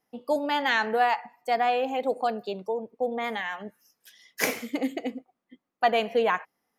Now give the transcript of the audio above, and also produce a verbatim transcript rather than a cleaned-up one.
กุ้งแม่น้ำด้วยจะได้ให้ทุกคนกินกุ้งกุ้งแม่น้ำ ประเด็นคืออยาก